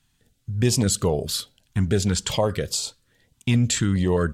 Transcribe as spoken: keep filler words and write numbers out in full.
business goals and business targets into your